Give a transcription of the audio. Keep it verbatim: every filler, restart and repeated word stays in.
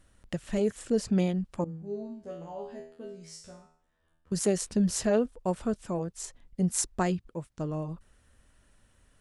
The faithless man from whom the law had released her possessed himself of her thoughts in spite of the law.